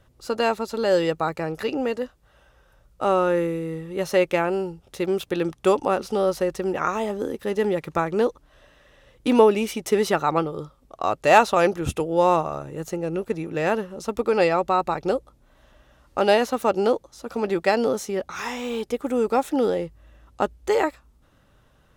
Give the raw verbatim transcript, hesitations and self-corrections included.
Så derfor så lavede jeg bare gerne grin med det. Og øh, jeg sagde gerne til dem, spille dem dum og alt sådan noget, og sagde til dem, ja, jeg ved ikke rigtig, om jeg kan bakke ned. I må lige sige til, hvis jeg rammer noget. Og deres øjne blev store, og jeg tænker, nu kan de jo lære det. Og så begynder jeg jo bare at bakke ned. Og når jeg så får den ned, så kommer de jo gerne ned og siger, ej, det kunne du jo godt finde ud af. Og der